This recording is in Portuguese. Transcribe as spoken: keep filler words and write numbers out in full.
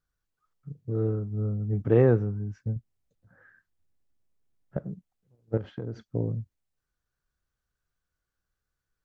de, de- de empresas, e assim. Deve ser esse problema.